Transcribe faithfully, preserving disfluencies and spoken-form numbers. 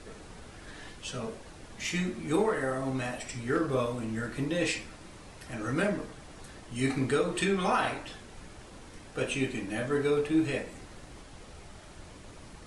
So shoot your arrow matched to your bow in your condition. And remember, you can go too light, but you can never go too heavy.